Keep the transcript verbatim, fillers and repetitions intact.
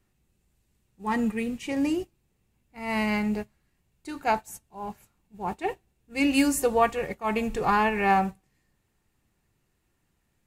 one green chili, and two cups of water. We'll use the water according to our um,